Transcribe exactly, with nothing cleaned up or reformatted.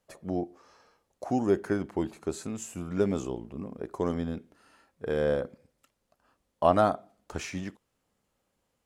bu kur ve kredi politikasının sürdürülemez olduğunu, ekonominin e, ana taşıyıcı